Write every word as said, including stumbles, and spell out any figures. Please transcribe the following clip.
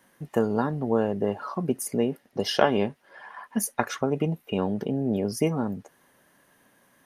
The land where the hobbits live, the Shire, has actually been filmed in New Zealand.